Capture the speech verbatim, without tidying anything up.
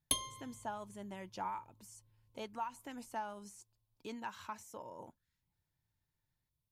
themselves in their jobs. They'd lost themselves in the hustle.